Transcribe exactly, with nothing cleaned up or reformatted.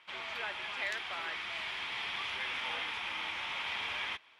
I'd be terrified.